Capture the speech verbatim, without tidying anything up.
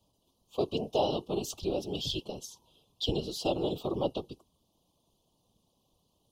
Fue pintado por escribas mexicas, quienes usaron el formato pictórico.